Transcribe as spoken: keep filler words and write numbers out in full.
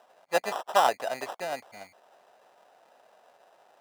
Let us try to understand him.